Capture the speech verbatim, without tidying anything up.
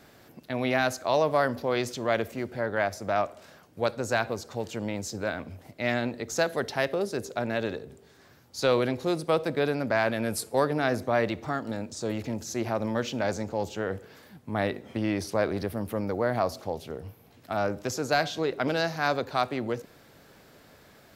And we ask all of our employees to write a few paragraphs about what the Zappos culture means to them. And except for typos, it's unedited. So it includes both the good and the bad, and it's organized by department, so you can see how the merchandising culture might be slightly different from the warehouse culture. Uh, this is actually, I'm gonna have a copy with